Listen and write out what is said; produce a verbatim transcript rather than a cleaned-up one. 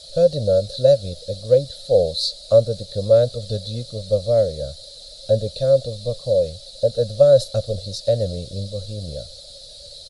Ferdinand levied a great force under the command of the Duke of Bavaria and the Count of Bucquoy, and advanced upon his enemy in Bohemia.